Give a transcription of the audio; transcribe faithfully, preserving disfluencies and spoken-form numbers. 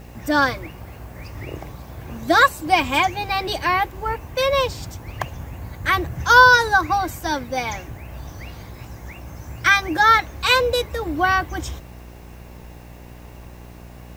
Done. Thus the heaven and the earth were finished, and all the hosts of them. And God ended the work which